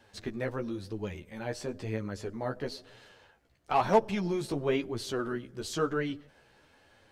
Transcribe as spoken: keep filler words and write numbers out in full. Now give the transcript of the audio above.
could never lose the weight. And I said to him, I said, Marcus, I'll help you lose the weight with surgery. The surgery